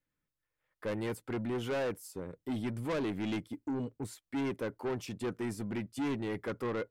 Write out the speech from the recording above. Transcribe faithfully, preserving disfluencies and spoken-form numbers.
Конец приближается, и едва ли великий ум успеет окончить это изобретение, которое